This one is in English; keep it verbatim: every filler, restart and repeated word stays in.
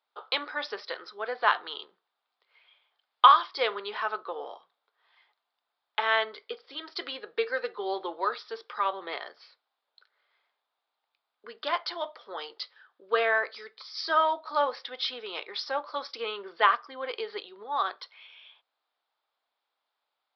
In persistence, what does that mean? Often when you have a goal, and it seems to be the bigger the goal, the worse this problem is, we get to a point where you're so close to achieving it, you're so close to getting exactly what it is that you want,